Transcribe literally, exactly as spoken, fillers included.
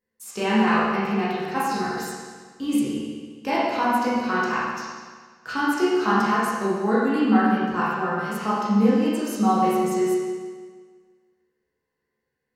Stand out and connect with customers. Easy. Get Constant Contact. Constant Contact's award-winning marketing platform has helped millions of small businesses